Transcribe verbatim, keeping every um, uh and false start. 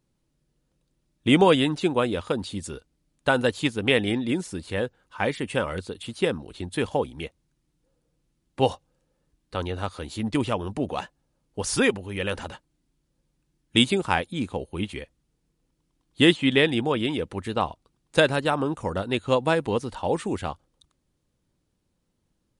李默吟尽管也恨妻子，但在妻子面临临死前，还是劝儿子去见母亲最后一面。不，当年他狠心丢下我们不管，我死也不会原谅他的。李青海一口回绝。也许连李默吟也不知道，在他家门口的那棵歪脖子桃树上，